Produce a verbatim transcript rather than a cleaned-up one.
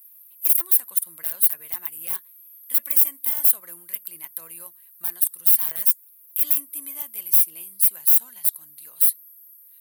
Estamos acostumbrados a ver a María representada sobre un reclinatorio, manos cruzadas, en la intimidad del silencio a solas con Dios.